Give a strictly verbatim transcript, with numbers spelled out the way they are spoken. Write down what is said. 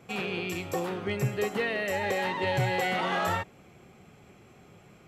गोविंद जय जय।